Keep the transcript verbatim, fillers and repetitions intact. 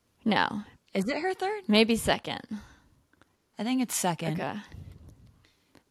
No. Is it her third? Maybe second. I think it's second. Okay.